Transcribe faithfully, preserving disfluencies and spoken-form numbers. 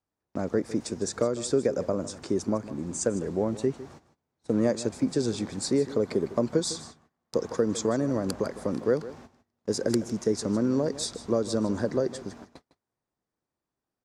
Now, a great feature of this car is you still get the balance of Kia's market-leading seven-year warranty. Some of the outside features, as you can see, are colour-coded bumpers. Got the chrome surrounding around the black front grille. There's L E D daytime running lights, large xenon headlights with